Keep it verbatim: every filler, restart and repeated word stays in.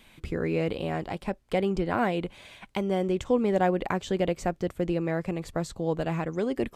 period, and I kept getting denied. And then they told me that I would actually get accepted for the American Express school, that I had a really good